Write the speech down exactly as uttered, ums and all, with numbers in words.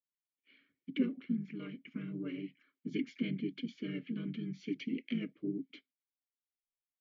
The Docklands Light Railway was extended to serve London City Airport.